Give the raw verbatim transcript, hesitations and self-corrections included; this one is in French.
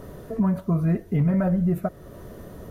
Complètement exposé, et même avis des femmes.